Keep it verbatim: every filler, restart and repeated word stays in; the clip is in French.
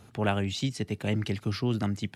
Pour la réussite, c'était quand même quelque chose d'un petit peu